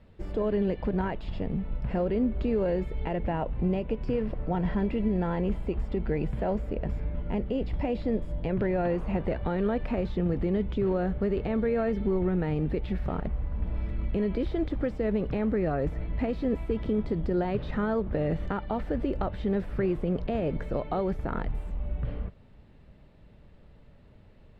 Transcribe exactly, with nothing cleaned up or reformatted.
stored in liquid nitrogen, held in dewars at about negative one hundred ninety-six degrees Celsius. And each patient's embryos have their own location within a dewar where the embryos will remain vitrified. In addition to preserving embryos, patients seeking to delay childbirth are offered the option of freezing eggs or oocytes.